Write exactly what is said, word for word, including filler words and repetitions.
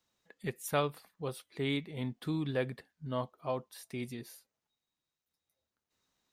Itself was played in two-legged knockout stages.